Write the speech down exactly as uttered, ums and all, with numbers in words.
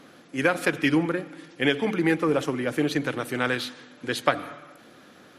y dar certidumbre en el cumplimiento de las obligaciones internacionales de España.